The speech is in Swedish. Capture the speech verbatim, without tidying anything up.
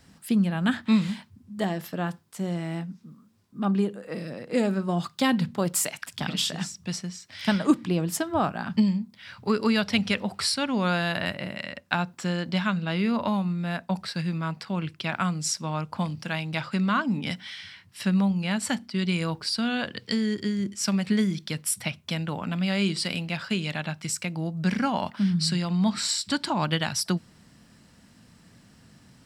fingrarna. Mm. Därför att eh, man blir eh, övervakad på ett sätt kanske. Precis, precis. Kan upplevelsen vara. Mm. Och, och jag tänker också då eh, att det handlar ju om också hur man tolkar ansvar kontra engagemang. För många sätter ju det också i, i, som ett likhetstecken då. Nej, men jag är ju så engagerad att det ska gå bra. Mm. Så jag måste ta det där stora.